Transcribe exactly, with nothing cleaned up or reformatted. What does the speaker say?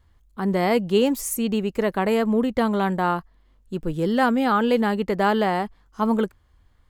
அந்த games CD விக்கிற கடைய மூடிட்டாங்களான்டா. இப்போ எல்லாமே ஆன்லைன் ஆகிட்டதால அவங்களுக்கு